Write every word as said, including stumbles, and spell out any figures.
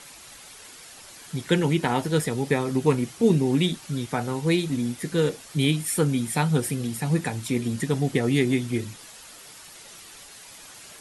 你更容易达到这个小目标。如果你不努力，你反而会离这个你生理上和心理上会感觉离这个目标越来越远。